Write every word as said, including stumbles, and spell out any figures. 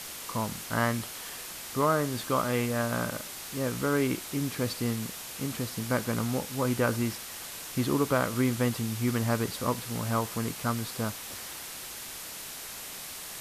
com, and Brian's got a uh, yeah very interesting interesting background, and what, what he does is he's all about reinventing human habits for optimal health when it comes to